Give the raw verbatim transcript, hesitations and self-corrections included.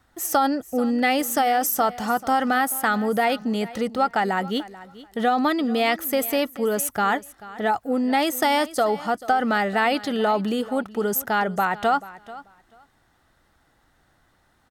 सन् उन्नाइस सय सतहत्तरमा सामुदायिक नेतृत्वका लागि रमन म्याग्सेसे पुरस्कार र उन्नाइस सय चौहत्तरमा राइट लाइभ्लिहुड पुरस्कारबाट